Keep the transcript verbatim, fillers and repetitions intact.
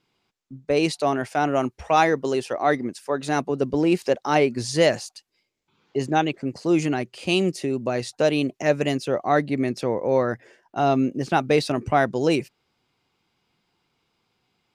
based on or founded on prior beliefs or arguments. For example, the belief that I exist is not a conclusion I came to by studying evidence or arguments, or, or um, it's not based on a prior belief.